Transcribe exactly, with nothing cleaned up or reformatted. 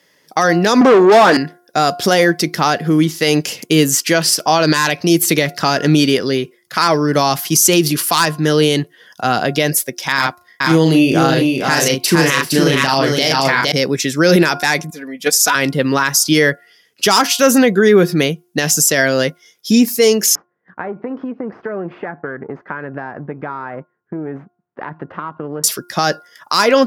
Our number one uh, player to cut, who we think is just automatic, needs to get cut immediately, Kyle Rudolph. He saves you five million dollars uh, against the cap. He only uh, has a two and a half million dollar dead cap hit, which is really not bad considering we just signed him last year. Josh doesn't agree with me necessarily. He thinks, I think he thinks Sterling Shepard is kind of that the guy who is at the top of the list for cut. I don't